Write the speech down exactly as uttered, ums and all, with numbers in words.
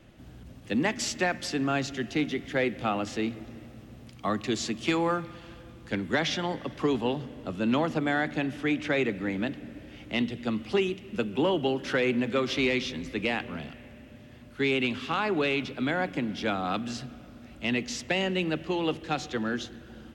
The next steps in my strategic trade policy are to secure congressional approval of the North American Free Trade Agreement and to complete the global trade negotiations, the GATT-RAM, creating high-wage American jobs and expanding the pool of customers